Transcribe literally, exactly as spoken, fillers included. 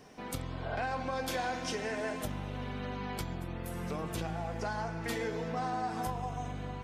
how much I care. Sometimes I feel my heart